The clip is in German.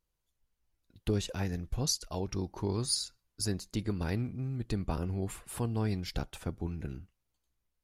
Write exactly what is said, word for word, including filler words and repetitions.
Durch einen Postautokurs sind die Gemeinden mit dem Bahnhof von Neuenstadt verbunden.